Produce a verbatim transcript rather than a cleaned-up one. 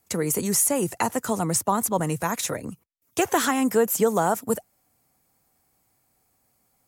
factories that use safe, ethical, and responsible manufacturing. Get the high-end goods you'll love with